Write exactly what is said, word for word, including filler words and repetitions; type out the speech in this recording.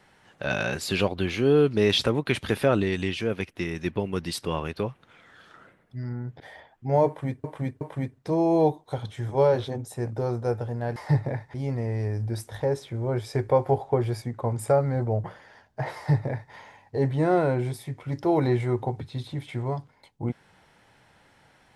euh, ce genre de jeu, mais je t'avoue que je préfère les, les jeux avec des, des bons modes histoire. Et toi? Hmm. Moi, plutôt, plutôt, plutôt, car tu vois, j'aime ces doses d'adrénaline et de stress, tu vois. Je sais pas pourquoi je suis comme ça, mais bon. Eh bien, je suis plutôt les jeux compétitifs, tu vois. Oui,